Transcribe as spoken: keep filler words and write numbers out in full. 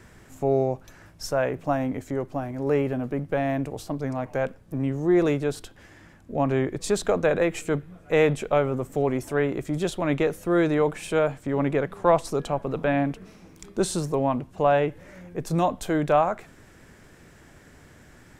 For, say, playing, if you're playing a lead in a big band or something like that, and you really just want to, it's just got that extra edge over the forty-three. If you just want to get through the orchestra, if you want to get across the top of the band, this is the one to play. It's not too dark.